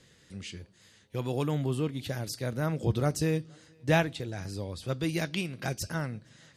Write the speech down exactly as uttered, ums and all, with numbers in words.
میشه، یا به قول اون بزرگی که عرض کردم قدرت درک لحظه است و به یقین قطعاً